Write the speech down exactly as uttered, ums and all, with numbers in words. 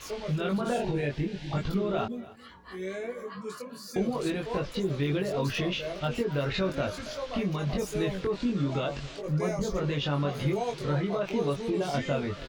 नर्मदा खोऱ्यातील अठनोरा होमो इरेक्टसचे वेगळे अवशेष असे दर्शवतात की मध्य प्लेस्टोसीन युगात मध्य प्रदेशामध्ये रहिवासी वस्तीला असावेत.